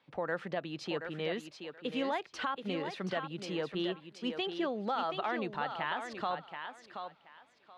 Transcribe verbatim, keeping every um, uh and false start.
Reporter for W T O P News. If you like top news from W T O P, we think you'll love our new podcast called